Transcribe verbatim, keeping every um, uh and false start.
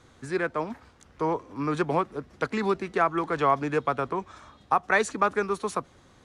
Busy रहता हूँ तो मुझे बहुत तकलीफ होती है कि आप लोगों का जवाब नहीं दे पाता। तो आप प्राइस की बात करें दोस्तों,